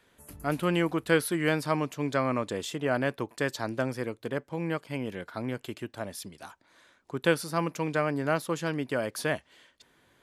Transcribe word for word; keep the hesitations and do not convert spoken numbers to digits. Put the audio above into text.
안토니오 구테르스 유엔 사무총장은 어제 시리아 내 독재 잔당 세력들의 폭력 행위를 강력히 규탄했습니다. 구테르스 사무총장은 이날 소셜미디어 X에